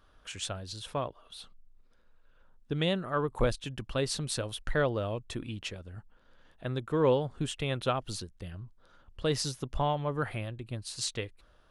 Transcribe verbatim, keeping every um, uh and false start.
exercise as follows. The men are requested to place themselves parallel to each other, and the girl, who stands opposite them, places the palm of her hand against the stick